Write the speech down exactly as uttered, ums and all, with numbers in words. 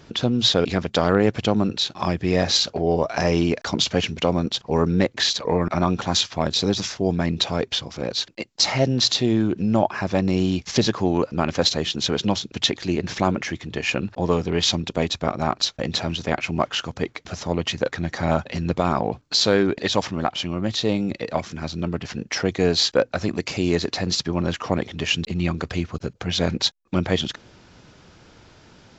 symptoms. So you have a diarrhea predominant, I B S, or a constipation predominant, or a mixed, or an unclassified. So those are the four main types of it. It tends to not have any physical manifestations, so it's not a particularly inflammatory condition, although there is some debate about that in terms of the actual microscopic pathology that can occur in the bowel. So it's often relapsing or remitting. It often has a number of different triggers, but I think the key is it tends to be one of those chronic conditions in younger people that present when patients